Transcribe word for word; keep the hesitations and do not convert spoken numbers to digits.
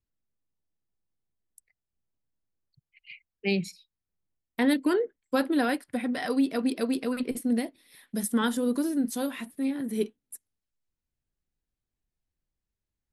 ماشي. انا كنت في وقت من الاوقات كنت بحب قوي قوي قوي قوي الاسم ده، بس مع شغل كنت انتشار وحسيت ان انا زهقت.